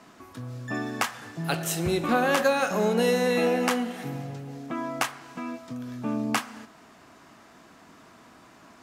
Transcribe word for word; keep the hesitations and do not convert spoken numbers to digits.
아침이 밝아오네.